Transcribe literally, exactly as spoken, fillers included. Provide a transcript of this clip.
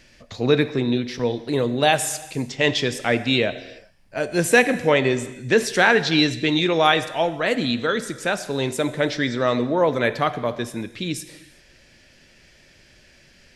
politically neutral, you know, less contentious idea. Uh, the second point is this strategy has been utilized already very successfully in some countries around the world, and I talk about this in the piece.